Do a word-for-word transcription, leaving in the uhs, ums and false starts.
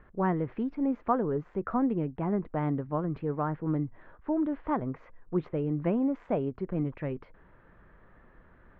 while Lafitte and his followers, seconding a gallant band of volunteer riflemen, formed a phalanx which they in vain essayed to penetrate.